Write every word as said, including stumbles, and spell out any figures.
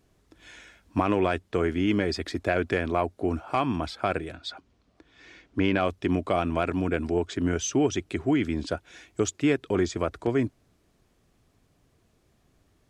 Manu laittoi viimeiseksi täyteen laukkuun hammasharjansa. Miina otti mukaan varmuuden vuoksi myös suosikkihuivinsa, jos tiet olisivat kovin